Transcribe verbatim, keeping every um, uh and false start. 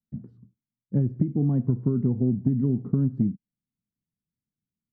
as people might prefer to hold digital currencies